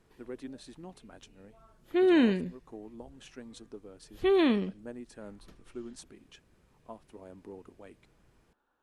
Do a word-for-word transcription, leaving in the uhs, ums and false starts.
The readiness is not imaginary. Hmm. I often recall long strings of the verses hmm. and many turns of the fluent speech after I am broad awake.